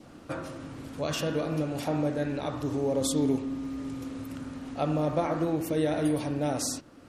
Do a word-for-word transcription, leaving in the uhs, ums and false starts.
وأشهد أن محمدا عبده ورسوله أما بعد فيا أيها الناس